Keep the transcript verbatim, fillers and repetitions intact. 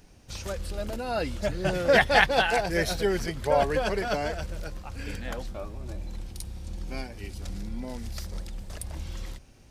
Schweppes lemonade. Yeah, yeah, Stuart's inquiry, put it back. Fucking hell, wasn't it? That is a monster.